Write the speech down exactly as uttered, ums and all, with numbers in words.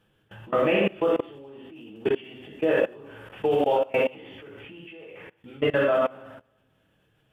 remains what it's always been, which is to go for a strategic minimum